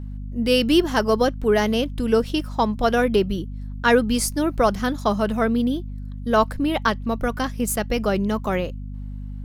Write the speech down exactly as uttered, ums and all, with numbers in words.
দেৱী ভাগৱত পুৰাণে তুলসীক সম্পদৰ দেৱী আৰু বিষ্ণুৰ প্ৰধান সহধৰ্মিনী, লক্ষ্মীৰ আত্মপ্ৰকাশ হিচাপে গণ্য কৰে।